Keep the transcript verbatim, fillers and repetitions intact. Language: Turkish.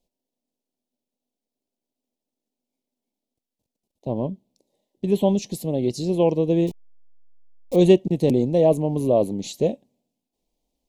Tamam. Bir de sonuç kısmına geçeceğiz. Orada da bir özet niteliğinde yazmamız lazım işte.